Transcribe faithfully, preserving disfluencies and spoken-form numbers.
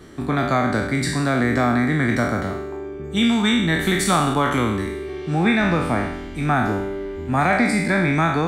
అనుకున్న కారు దక్కించుకుందా లేదా అనేది మిగతా కథ. ఈ మూవీ నెట్ఫ్లిక్స్లో అందుబాటులో ఉంది. Movie number five, Imago. Marathi చిత్రం ఇమాగో